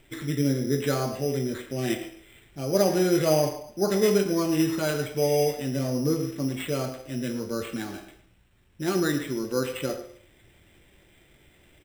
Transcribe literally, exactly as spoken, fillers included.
to be doing a good job holding this blank. Uh, what I'll do is I'll work a little bit more on the inside of this bowl, and then I'll remove it from the chuck and then reverse mount it. Now I'm ready to reverse chuck